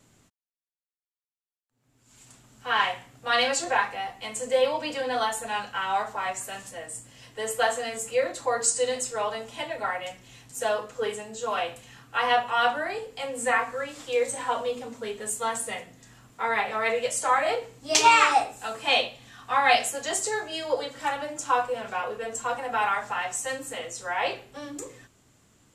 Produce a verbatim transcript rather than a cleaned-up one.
Hi, my name is Rebecca, and today we'll be doing a lesson on our five senses. This lesson is geared towards students enrolled in kindergarten, so please enjoy. I have Aubrey and Zachary here to help me complete this lesson. Alright, y'all ready to get started? Yes! Okay, alright, so just to review what we've kind of been talking about, we've been talking about our five senses, right? Mm-hmm.